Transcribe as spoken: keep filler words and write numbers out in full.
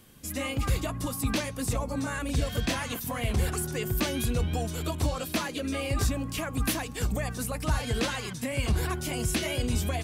Y'all pussy rappers, y'all remind me of a diaphragm. I spit flames in the booth, go call the fireman. Jim Carrey type rappers like liar, liar, damn. I can't stand these rappers.